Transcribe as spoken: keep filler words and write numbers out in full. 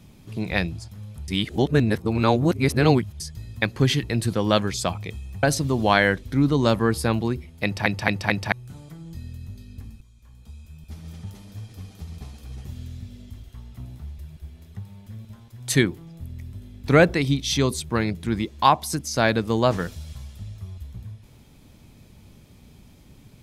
ends. See, Boltman know what is and push it into the lever socket. Rest of the wire through the lever assembly and tighten, tighten, tighten, tighten. two. Thread the heat shield spring through the opposite side of the lever.